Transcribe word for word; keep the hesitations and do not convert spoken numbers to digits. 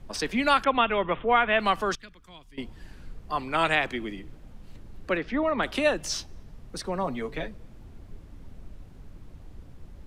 I'll say, if you knock on my door before I've had my first cup of coffee, I'm not happy with you. But if you're one of my kids, what's going on? You okay?